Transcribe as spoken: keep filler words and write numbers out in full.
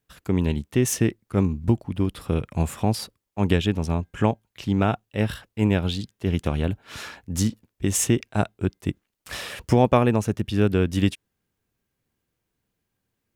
L'intercommunalité, c'est, comme beaucoup d'autres euh, en France, engagé dans un plan climat-air-énergie territorial, dit P C A E T. Pour en parler dans cet épisode d'Il est